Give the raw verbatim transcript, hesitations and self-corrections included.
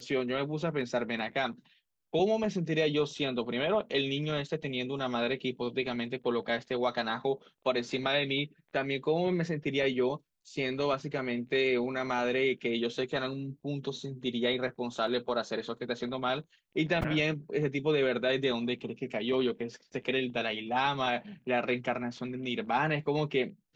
yo me puse a pensar, ven acá, ¿cómo me sentiría yo siendo, primero, el niño este teniendo una madre que hipotéticamente coloca este guacanajo por encima de mí? También, ¿cómo me sentiría yo siendo básicamente una madre que yo sé que en algún punto se sentiría irresponsable por hacer eso que está haciendo mal? Y también ese tipo de verdad, ¿de dónde crees que cayó? Yo que se cree el Dalai Lama, la reencarnación de Nirvana, es como que